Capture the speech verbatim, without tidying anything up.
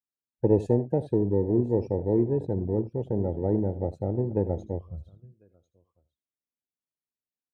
Presenta pseudobulbos ovoides envueltos en las vainas basales de las hojas.